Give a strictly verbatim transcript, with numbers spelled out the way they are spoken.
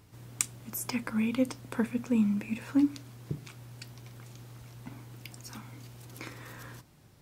It's decorated perfectly and beautifully. So